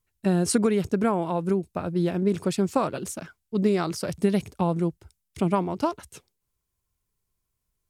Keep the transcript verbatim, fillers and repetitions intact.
eh, så går det jättebra att avropa via en villkorsjämförelse. Och det är alltså ett direkt avrop från ramavtalet.